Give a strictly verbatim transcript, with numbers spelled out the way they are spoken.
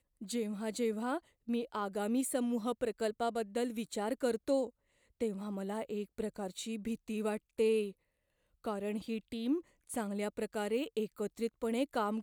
जेव्हा जेव्हा मी आगामी समूह प्रकल्पाबद्दल विचार करतो तेव्हा मला एक प्रकारची भीती वाटते, कारण ही टीम चांगल्या प्रकारे एकत्रितपणे काम